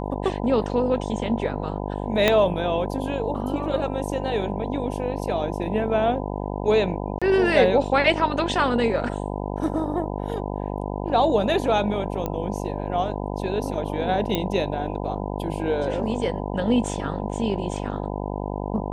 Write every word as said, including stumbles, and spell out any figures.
你有偷偷提前卷吗？没有没有，就是我听说他们现在有什么幼升小衔接班，我也对对对，我怀疑他们都上了那个。然后我那时候还没有这种东西，然后觉得小学还挺简单的吧，就是就是理解能力强，记忆力强。